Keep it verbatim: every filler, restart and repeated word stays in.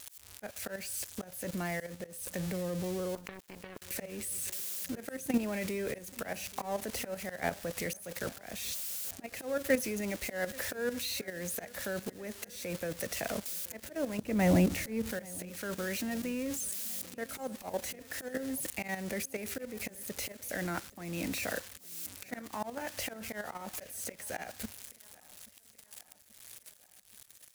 But first, let's admire this adorable little face. The first thing you want to do is brush all the tail hair up with your slicker brush. My coworker is using a pair of curved shears that curve with the shape of the toe. I put a link in my link tree for a safer version of these. They're called ball tip curves, and they're safer because the tips are not pointy and sharp. Trim all that toe hair off that sticks up.